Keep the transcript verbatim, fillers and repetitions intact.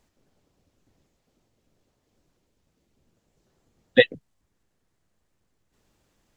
Pe-